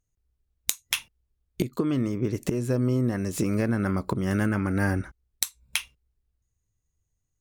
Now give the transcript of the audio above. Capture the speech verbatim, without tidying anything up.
ikumi n'ibiri teeza amaina nizingana na makumi ana na munaana.